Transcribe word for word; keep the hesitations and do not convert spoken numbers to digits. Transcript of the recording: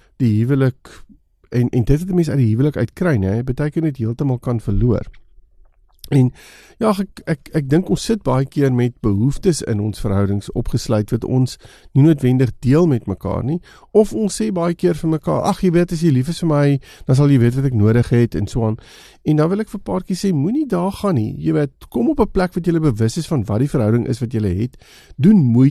die huwelik, en, en dit het die mens uit die huwelik uitkry, nee, beteken dit heeltemal kan verloor. En ja, ek, ek, ek dink ons sit baie keer met behoeftes in ons verhoudings opgesluit, wat ons nie noodwendig deel met mekaar nie, of ons sê baie keer vir mekaar, ag jy weet, as jy lief is vir my, dan sal jy weet wat ek nodig het, en so aan. En dan wil ek vir paartjie sê, moenie daar gaan nie, jy weet, kom op 'n plek wat jy bewus is van wat die verhouding is wat jy het, doen moeite